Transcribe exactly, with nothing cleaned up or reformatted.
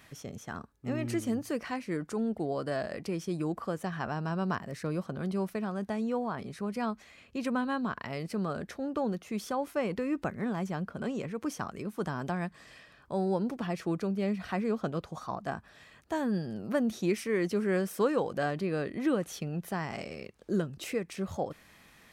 现象。因为之前最开始中国的这些游客在海外买买买的时候，有很多人就非常的担忧啊，你说这样一直买买买，这么冲动的去消费，对于本人来讲可能也是不小的一个负担。当然我们不排除中间还是有很多土豪的，但问题是就是所有的这个热情在冷却之后，